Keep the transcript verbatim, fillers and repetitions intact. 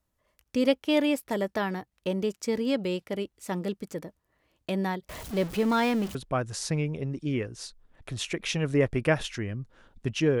തിരക്കേറിയ സ്ഥലത്താണ് എൻറെ ചെറിയ ബേക്കറി സങ്കൽപ്പിച്ചത്, എന്നാൽ ലഭ്യമായ മിക്ക